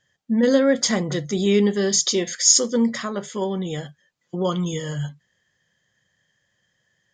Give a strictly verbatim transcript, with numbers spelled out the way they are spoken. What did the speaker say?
Miller attended the University of Southern California for one year.